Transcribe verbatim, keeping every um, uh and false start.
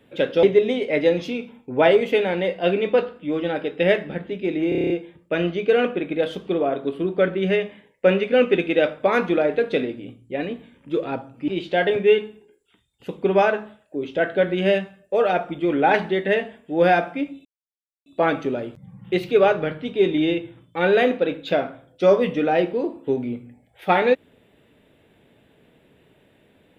नई दिल्ली एजेंसी वायुसेना ने अग्निपथ योजना के तहत भर्ती के लिए पंजीकरण प्रक्रिया शुक्रवार को शुरू कर दी है। पंजीकरण प्रक्रिया पाँच जुलाई तक चलेगी, यानी जो आपकी स्टार्टिंग डेट शुक्रवार को स्टार्ट कर दी है और आपकी जो लास्ट डेट है वो है आपकी पाँच जुलाई। इसके बाद भर्ती के लिए ऑनलाइन परीक्षा चौबीस जुलाई को होगी। फाइनल